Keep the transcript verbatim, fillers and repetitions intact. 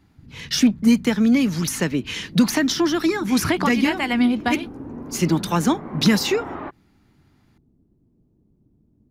Je suis déterminée, vous le savez. Donc ça ne change rien. Vous serez candidate à la mairie de Paris? C'est dans trois ans, bien sûr.